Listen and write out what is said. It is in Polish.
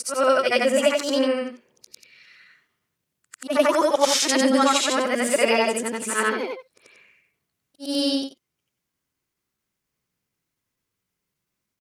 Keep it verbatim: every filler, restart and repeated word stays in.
co, jak, z jakim... jaką oszczędnością ten serial jest napisany. I